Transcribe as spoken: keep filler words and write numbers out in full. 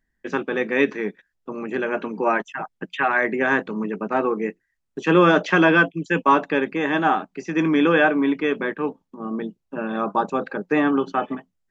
साल पहले गए थे, तो मुझे लगा तुमको अच्छा अच्छा आइडिया है, तुम मुझे बता दोगे। तो चलो, अच्छा लगा तुमसे बात करके, है ना। किसी दिन मिलो यार, मिल के बैठो, अ, मिल अ, बात बात करते हैं हम लोग साथ में।